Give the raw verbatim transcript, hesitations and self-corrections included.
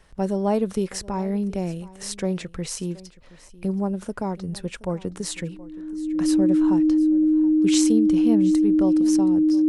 By the light of the expiring day, the stranger perceived, in one of the gardens which bordered the street, a sort of hut, which seemed to him to be built of sods.